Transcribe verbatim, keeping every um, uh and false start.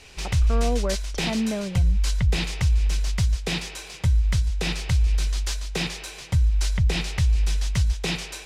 A pearl worth ten million.